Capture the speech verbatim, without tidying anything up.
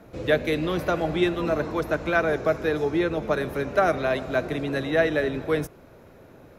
ya que no estamos viendo una respuesta clara de parte del gobierno para enfrentar la, la criminalidad y la delincuencia.